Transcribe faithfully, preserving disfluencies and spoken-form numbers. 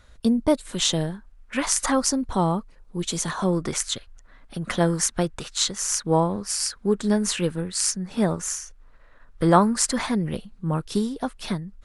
In Bedfordshire, Resthausen Park, which is a whole district, enclosed by ditches, walls, woodlands, rivers and hills, belongs to Henry, Marquis of Kent,